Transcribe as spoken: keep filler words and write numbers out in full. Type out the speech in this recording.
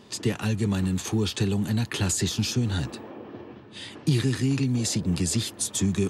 der allgemeinen Vorstellung einer klassischen Schönheit. Ihre regelmäßigen Gesichtszüge